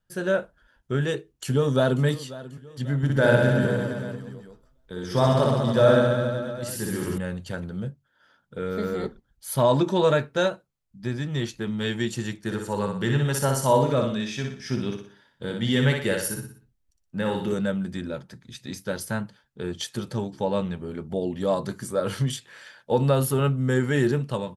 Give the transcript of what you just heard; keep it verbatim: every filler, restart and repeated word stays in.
Mesela böyle kilo vermek gibi bir derdim yok. Ee, şu an tam ideal hissediyorum yani kendimi. Hı Ee, hı. Sağlık olarak da dedin ya işte meyve içecekleri falan. Benim mesela sağlık anlayışım şudur. Ee, bir yemek yersin. Ne olduğu önemli değil artık. İşte istersen e, çıtır tavuk falan ne böyle bol yağda kızarmış. Ondan sonra bir meyve yerim tamam.